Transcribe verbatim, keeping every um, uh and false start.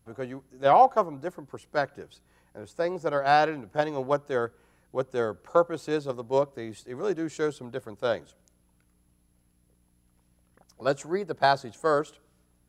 because you, they all come from different perspectives. And there's things that are added, and depending on what their, what their purpose is of the book, they, they really do show some different things. Let's read the passage first.